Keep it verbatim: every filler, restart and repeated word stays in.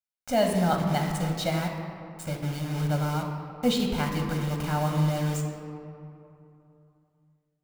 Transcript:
"Does not matter, Jack," said Mabel with a laugh, as she patted Brindle Cow on the nose.